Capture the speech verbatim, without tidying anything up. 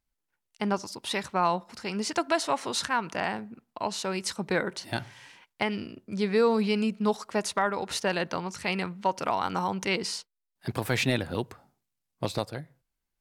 En dat het op zich wel goed ging. Er zit ook best wel veel schaamte, hè, als zoiets gebeurt. Ja. En je wil je niet nog kwetsbaarder opstellen dan hetgene wat er al aan de hand is. En professionele hulp, was dat er?